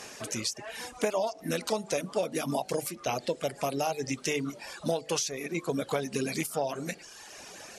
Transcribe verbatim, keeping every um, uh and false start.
artisti. Però nel contempo abbiamo approfittato per parlare di temi molto seri come quelli delle riforme